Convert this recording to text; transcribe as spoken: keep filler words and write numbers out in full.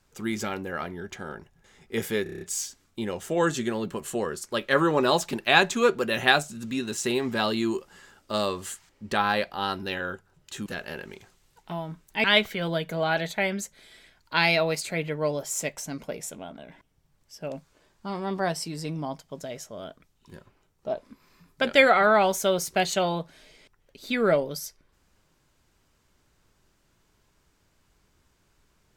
threes on there on your turn. If it's, you know, fours, you can only put fours. Like everyone else can add to it, but it has to be the same value of die on there to that enemy. Um, I feel like a lot of times I always try to roll a six and place them on there. So I don't remember us using multiple dice a lot. Yeah. But but yeah. There are also special heroes.